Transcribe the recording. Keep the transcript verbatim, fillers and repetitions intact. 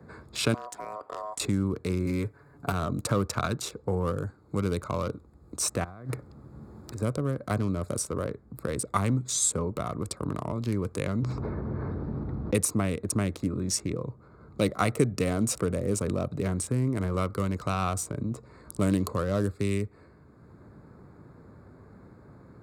to a um, toe touch, or what do they call it? Stag? Is that the right? I don't know if that's the right phrase. I'm so bad with terminology with dance. It's my it's my Achilles heel. Like, I could dance for days. I love dancing, and I love going to class and learning choreography.